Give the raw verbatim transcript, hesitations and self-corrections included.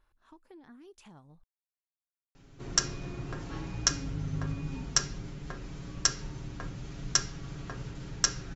How can I tell?